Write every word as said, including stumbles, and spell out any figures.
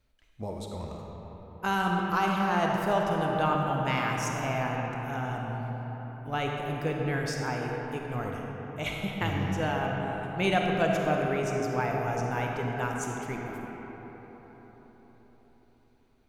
What was going on? Um, I had felt an abdominal mass, and um, like a good nurse, I ignored it and uh, made up a bunch of other reasons why it was, and I did not seek treatment.